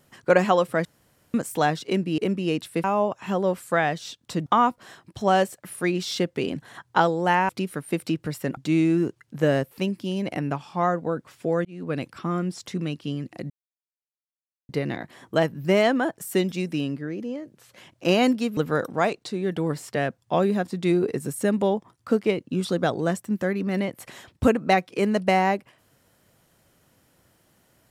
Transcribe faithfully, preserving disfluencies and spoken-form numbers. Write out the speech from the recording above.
Go to HelloFresh slash M B H fifty. Allow HelloFresh to off plus free shipping. Allow for fifty percent. Do the thinking and the hard work for you when it comes to making a dinner. Let them send you the ingredients and give deliver it right to your doorstep. All you have to do is assemble, cook it, usually about less than thirty minutes, put it back in the bag.